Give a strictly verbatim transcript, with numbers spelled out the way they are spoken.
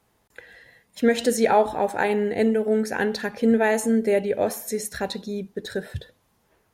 Ich möchte Sie auch auf einen Änderungsantrag hinweisen, der die Ostseestrategie betrifft.